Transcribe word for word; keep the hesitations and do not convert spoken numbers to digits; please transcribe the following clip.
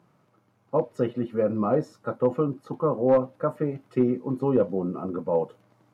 Hauptsächlich werden Mais, Kartoffeln, Zuckerrohr, Kaffee, Tee und Sojabohnen angebaut.